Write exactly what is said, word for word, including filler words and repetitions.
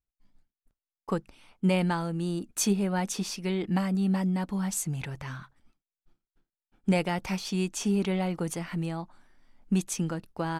곧 내 마음이 지혜와 지식을 많이 만나 보았음이로다. 내가 다시 지혜를 알고자 하며 미친 것과